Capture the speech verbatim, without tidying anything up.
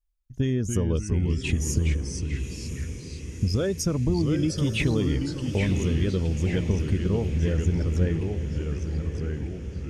Ты золотые часы. Зайцер был великий человек. Он заведовал заготовкой дров для замерзающих.